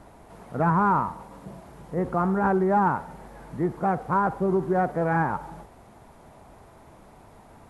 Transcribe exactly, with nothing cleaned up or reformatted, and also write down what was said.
रहा, एक कमरा लिया जिसका सात सौ रुपया किराया,